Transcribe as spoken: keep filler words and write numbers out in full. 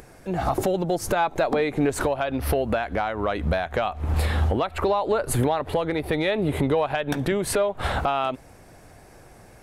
A foldable step, that way you can just go ahead and fold that guy right back up. Electrical outlets, if you want to plug anything in, you can go ahead and do so. Um,